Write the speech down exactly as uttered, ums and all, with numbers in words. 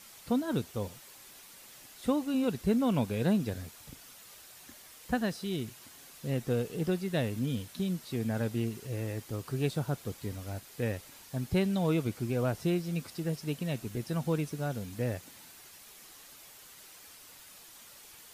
となると、将軍より天皇の方が偉いんじゃないかと。ただし、えー、と江戸時代に近中並び、えー、と公家諸法度っていうのがあって、あの天皇及び公家は政治に口出しできないという別の法律があるんで、